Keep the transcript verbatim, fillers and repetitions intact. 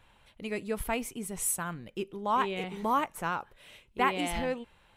And you go, your face is a sun. It light, yeah. it lights up. That yeah. is her